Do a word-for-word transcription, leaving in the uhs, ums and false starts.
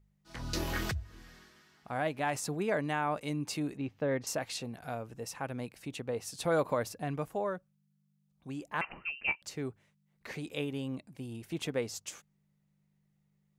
All right, guys, so we are now into the third section of this How to Make Future-Based tutorial course. And before we add to creating the future-based